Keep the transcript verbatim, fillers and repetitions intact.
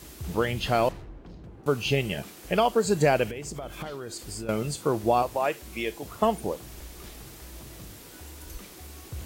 Brainchild, Virginia, and offers a database about high-risk zones for wildlife vehicle conflict.